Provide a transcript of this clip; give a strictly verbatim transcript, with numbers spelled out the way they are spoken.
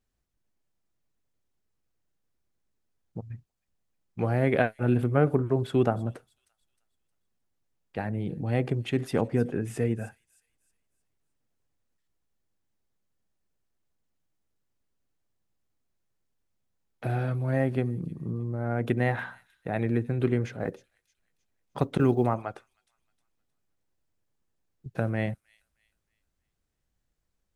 مهاجم، انا اللي في دماغي كلهم سود عامة. يعني مهاجم تشيلسي ابيض ازاي ده؟ آه مهاجم. آه، جناح، يعني الاتنين دول يمشوا عادي. خط الهجوم عامة. تمام.